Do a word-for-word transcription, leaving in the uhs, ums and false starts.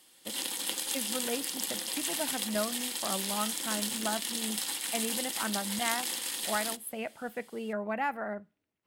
is relationships. People that have known me for a long time, love me, and even if I'm a mess or I don't say it perfectly or whatever,